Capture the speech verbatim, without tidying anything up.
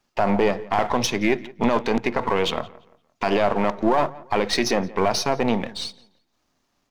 També ha aconseguit una autèntica proesa: tallar una cua a l'exigent plaça de Nimes.